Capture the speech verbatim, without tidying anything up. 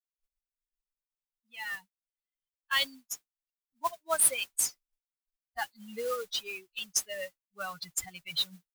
Yeah. And what was it that lured you into the world of television?